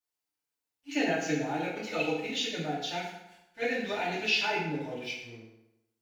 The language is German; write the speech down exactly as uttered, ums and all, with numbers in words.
Die internationale und die europäische Gemeinschaft können nur eine bescheidene Rolle spielen.